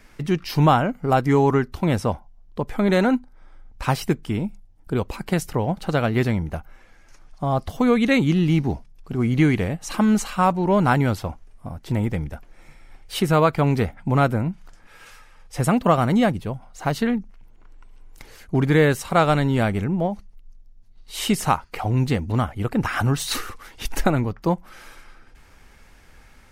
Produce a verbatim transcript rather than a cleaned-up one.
매주 주말 라디오를 통해서 또 평일에는 다시 듣기 그리고 팟캐스트로 찾아갈 예정입니다. 어, 토요일에 일, 이 부 그리고 일요일에 삼, 사 부로 나뉘어서 어, 진행이 됩니다. 시사와 경제, 문화 등 세상 돌아가는 이야기죠. 사실 우리들의 살아가는 이야기를 뭐 시사, 경제, 문화 이렇게 나눌 수 있다는 것도